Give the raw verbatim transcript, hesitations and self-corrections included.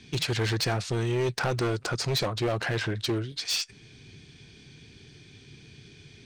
也确实是加分，因为他的他从小就要开始就